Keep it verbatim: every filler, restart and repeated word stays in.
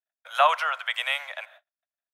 louder at the beginning and